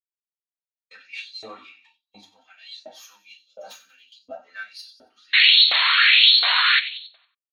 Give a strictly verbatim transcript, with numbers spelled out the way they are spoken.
Herrialde horiek komunismo garaian Sobiet batasunarekin batera izendatu ziren.